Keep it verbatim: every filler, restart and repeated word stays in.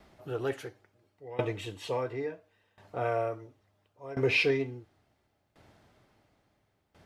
the electric windings inside here. Um, I machine